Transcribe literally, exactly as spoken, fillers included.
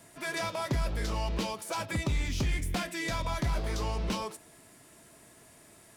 Я богатый Roblox, а ты нищий. Кстати, я богатый Roblox.